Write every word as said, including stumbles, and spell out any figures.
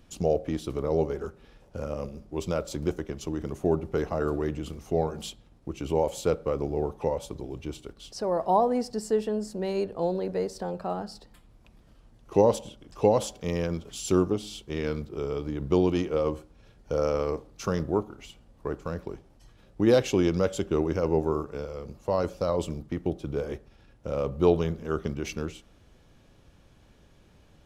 small piece of an elevator um, was not significant, so we can afford to pay higher wages in Florence, which is offset by the lower cost of the logistics. So are all these decisions made only based on cost? Cost, cost and service and uh, the ability of uh, trained workers, quite frankly. We actually, in Mexico, we have over uh, five thousand people today uh, building air conditioners.